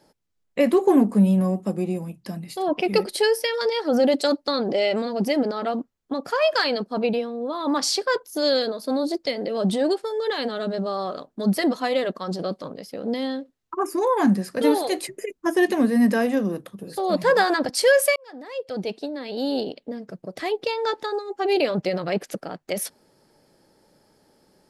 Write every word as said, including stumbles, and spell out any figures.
え、どこの国のパビリオン行ったんでしたそう、結局っけ？抽選はね、外れちゃったんで、もうなんか全部並ぶ、まあ、海外のパビリオンは、まあ、しがつのその時点ではじゅうごふんぐらい並べば、もう全部入れる感じだったんですよね。あ、そうなんですか。じゃあ、そしてそう抽選外れても全然大丈夫ってことですかそう、たね？だなんか抽選がないとできない、なんかこう体験型のパビリオンっていうのがいくつかあって、そ